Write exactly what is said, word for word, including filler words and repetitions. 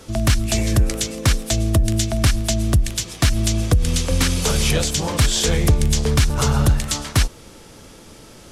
I just want to say